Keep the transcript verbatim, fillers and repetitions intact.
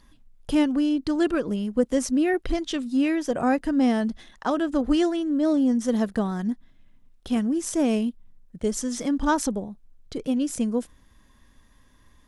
Can we deliberately, with this mere pinch of years at our command, out of the wheeling millions that have gone, can we say this is impossible to any single